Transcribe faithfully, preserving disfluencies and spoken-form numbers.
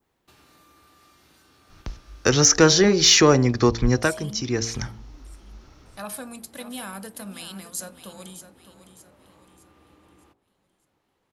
Rascajé еще анекдот, мне так Sim. интересно. Ela foi muito premiada também, né? Os atores.